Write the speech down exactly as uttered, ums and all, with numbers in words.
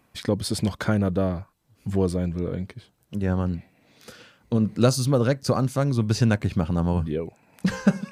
Ich glaube, es ist noch keiner da, wo er sein will eigentlich. Ja, Mann. Und lass uns mal direkt zu Anfang so ein bisschen nackig machen, Amore. Jo.